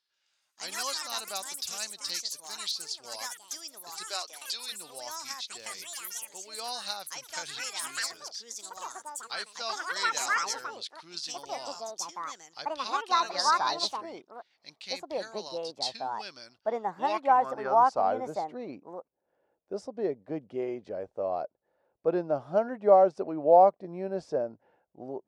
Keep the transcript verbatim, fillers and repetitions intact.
I know it's not about the time it takes to finish this walk. It's about doing the walk each day. But we all have competitive juices. I felt great out there and was cruising along. I popped on the side street and came parallel to two women walking on the other side of the street. This will be a good gauge, I thought. But in the hundred yards that we walked in unison,